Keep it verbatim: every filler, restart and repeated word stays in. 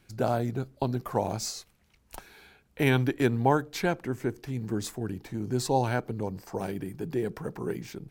died on the cross. And in Mark chapter fifteen, verse forty-two, this all happened on Friday, the day of preparation.